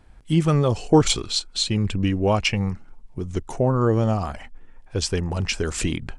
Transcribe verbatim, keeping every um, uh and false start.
Even the horses seem to be watching with the corner of an eye as they munch their feed.